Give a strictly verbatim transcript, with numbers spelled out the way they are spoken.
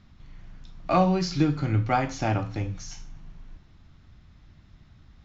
Always look on the bright side of things.